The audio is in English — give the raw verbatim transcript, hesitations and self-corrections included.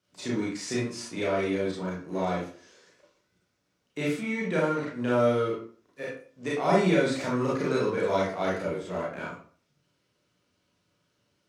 two weeks since the I E Os went live. If you don't know, the I E Os can look a little bit like I C Os right now.